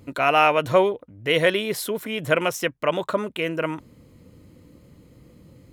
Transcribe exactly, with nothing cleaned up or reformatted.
कालावधौ देहली सूफीधर्मस्य प्रमुखं केन्द्रम्